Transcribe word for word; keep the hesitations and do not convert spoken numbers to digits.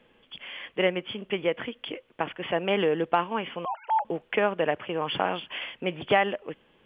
de la médecine pédiatrique parce que ça met le, le parent et son enfant au cœur de la prise en charge médicale